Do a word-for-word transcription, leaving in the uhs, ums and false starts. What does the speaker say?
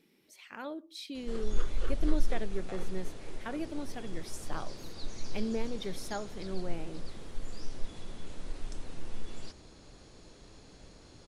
how to get the most out of your business, how to get the most out of yourself, and manage yourself in a way